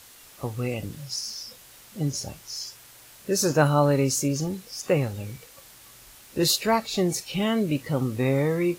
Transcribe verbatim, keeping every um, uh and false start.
awareness, insights. This is the holiday season. Stay alert. Distractions can become very